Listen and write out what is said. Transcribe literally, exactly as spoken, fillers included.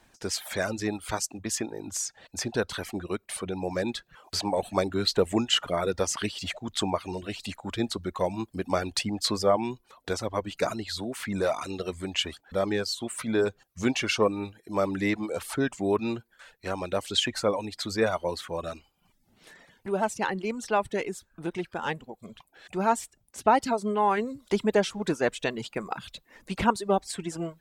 das Fernsehen fast ein bisschen ins, ins Hintertreffen gerückt für den Moment. Das ist auch mein größter Wunsch gerade, das richtig gut zu machen und richtig gut hinzubekommen mit meinem Team zusammen. Deshalb habe ich gar nicht so viele andere Wünsche. Da mir so viele Wünsche schon in meinem Leben erfüllt wurden, ja, man darf das Schicksal auch nicht zu sehr herausfordern. Du hast ja einen Lebenslauf, der ist wirklich beeindruckend. Du hast zweitausendneun dich mit der Schute selbstständig gemacht. Wie kam es überhaupt zu diesem